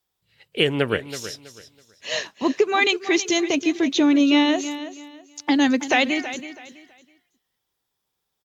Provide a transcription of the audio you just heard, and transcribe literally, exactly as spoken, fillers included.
in the race. Well, good morning, Kristen. Thank you for joining us. And I'm excited